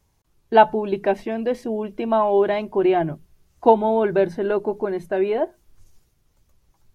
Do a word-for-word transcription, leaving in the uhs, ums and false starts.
La publicación de su última obra en coreano, ¿Cómo volverse loco con esta vida?